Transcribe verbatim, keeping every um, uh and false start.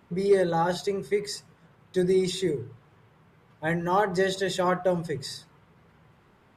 be a lasting fix to the issue, and not just a short-term fix.